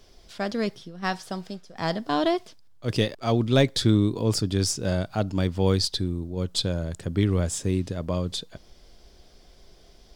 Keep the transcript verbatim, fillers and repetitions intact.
Frederick, you have something to add about it? Okay, I would like to also just uh, add my voice to what uh, Kabiru has said about